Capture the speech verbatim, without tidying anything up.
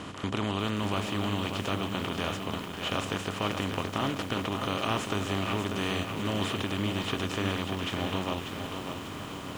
În primul rând, nu va fi unul echitabil pentru diaspora. Și asta este foarte important, pentru că astăzi, în jur de nouă sute de mii de cetățeni ai Republicii Moldova